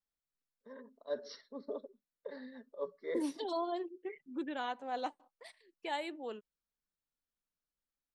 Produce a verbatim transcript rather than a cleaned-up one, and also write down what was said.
अच्छा। ओके। और गुजरात वाला क्या ही बोल।